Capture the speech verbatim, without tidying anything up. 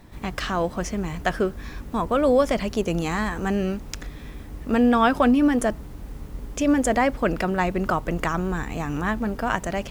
แอคเคาท์เขาใช่ไหมแต่คือหมอก็รู้ว่าเศรษฐกิจอย่างเงี้ยมันมันน้อยคนที่มันจะที่มันจะได้ผลกำไรเป็นกอบเป็นกำอ่ะอย่างมากมันก็อาจจะได้